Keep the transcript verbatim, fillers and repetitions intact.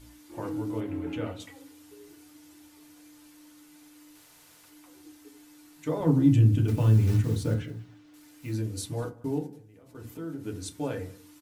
part we're going to adjust. Draw a region to define the intro section. Using the Smart tool in the upper third of the display,